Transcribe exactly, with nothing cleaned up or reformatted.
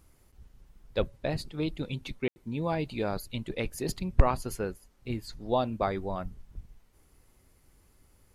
The best way to integrate new ideas into existing processes is one by one.